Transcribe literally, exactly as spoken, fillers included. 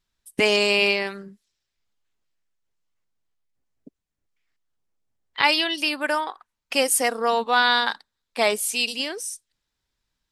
De, hay un libro que se roba Caecilius